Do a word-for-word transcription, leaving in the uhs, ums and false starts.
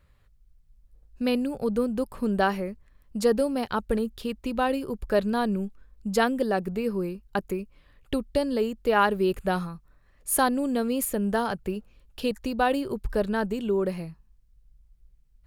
ਮੈਨੂੰ ਉਦੋਂ ਦੁੱਖ ਹੁੰਦਾ ਹੈ ਜਦੋਂ ਮੈਂ ਆਪਣੇ ਖੇਤੀਬਾੜੀ ਉਪਕਰਨਾਂ ਨੂੰ ਜੰਗ ਲੱਗਦੇ ਹੋਏ ਅਤੇ ਟੁੱਟਣ ਲਈ ਤਿਆਰ ਵੇਖਦਾ ਹਾਂ। ਸਾਨੂੰ ਨਵੇਂ ਸੰਦਾਂ ਅਤੇ ਖੇਤੀਬਾੜੀ ਉਪਕਰਨਾਂ ਦੀ ਲੋੜ ਹੈ।